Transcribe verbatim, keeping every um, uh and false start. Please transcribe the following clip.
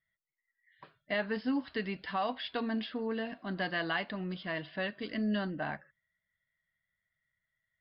Er besuchte die Taubstummenschule unter der Leitung Michael Völkel in Nürnberg.